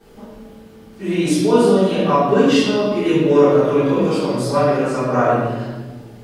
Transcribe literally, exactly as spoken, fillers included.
при использовании обычного перебора, который только что мы с вами разобрали.